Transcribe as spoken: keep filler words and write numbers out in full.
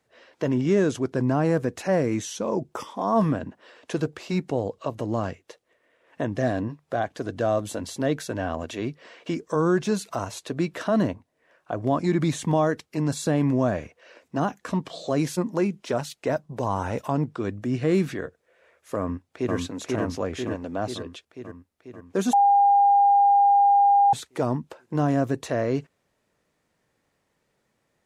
than he is with the naivete so common to the people of the light. And then, back to the doves and snakes analogy, he urges us to be cunning. I want you to be smart in the same way, not complacently just get by on good behavior. From Peterson's Peter, translation Peter, in the Message. Peter, Peter, Peter. There's a scump naivete